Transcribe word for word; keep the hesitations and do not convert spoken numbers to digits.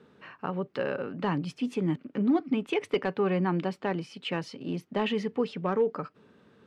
А вот, да, действительно, нотные тексты, которые нам достались сейчас из, даже из эпохи барокко,